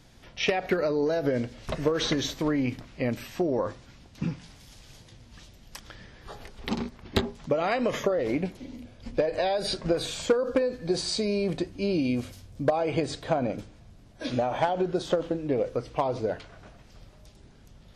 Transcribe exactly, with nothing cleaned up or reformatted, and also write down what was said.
chapter eleven, verses three and four. But I am afraid that as the serpent deceived Eve by his cunning. Now, how did the serpent do it? Let's pause there.